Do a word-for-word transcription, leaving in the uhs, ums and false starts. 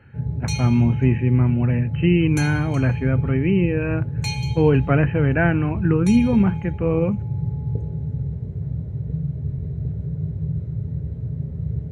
la famosísima Muralla China, o la Ciudad Prohibida, o el Palacio de Verano. Lo digo más que todo